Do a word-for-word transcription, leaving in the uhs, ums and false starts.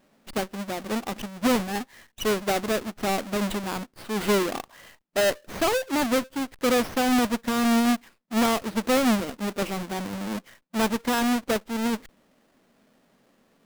wszelkim dobrym, o czym wiemy, że jest dobre i co będzie nam służyło. Są nawyki, które są nawykami no, zupełnie niepożądanymi, nawykami takimi,